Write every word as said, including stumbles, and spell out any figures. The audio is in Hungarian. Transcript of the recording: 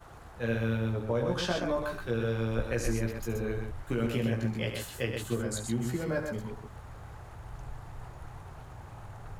bajnokságnak, ezért külön kiemeltünk egy, egy Florence Pugh filmet,